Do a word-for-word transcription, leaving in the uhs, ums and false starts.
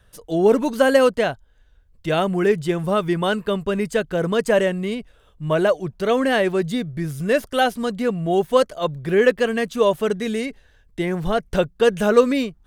Overbook झाल्या होत्या, त्यामुळे जेव्हा विमान कंपनीच्या कर्मचाऱ्यांनी मला उतरवण्याऐवजी बिझनेस क्लासमध्ये मोफत अपग्रेड करण्याची ऑफर दिली तेव्हा थक्कच झालो मी.